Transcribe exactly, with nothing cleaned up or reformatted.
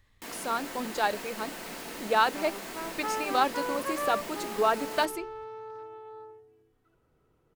ਨੁਕਸਾਨ ਪਹੁੰਚਾ ਰਹੇ ਹਨ। ਯਾਦ ਹੈ ਪਿਛਲੀ ਵਾਰ ਜਦੋਂ ਅਸੀਂ ਸਭ ਕੁੱਝ ਗੁਆ ਦਿੱਤਾ ਸੀ?